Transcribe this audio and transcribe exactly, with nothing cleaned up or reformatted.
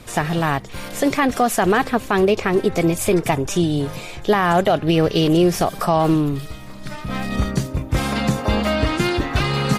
สหรัฐซึ่งท่านก็สามารถรับฟังได้ทางอินเทอร์เน็ตเช่นกันที่ ลาว ดอท วี โอ เอ นิวส์ ดอท คอม